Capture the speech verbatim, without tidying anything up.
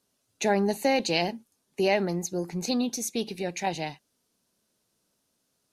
During the third year, the omens will continue to speak of your treasure.